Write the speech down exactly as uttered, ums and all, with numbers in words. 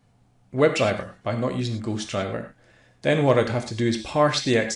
WebDriver by not using GhostDriver. Then what I'd have to do is parse the X